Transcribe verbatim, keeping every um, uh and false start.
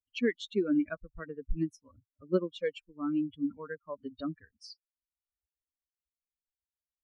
church, too, on the upper part of the peninsula, a little church belonging to an order called the Dunkards.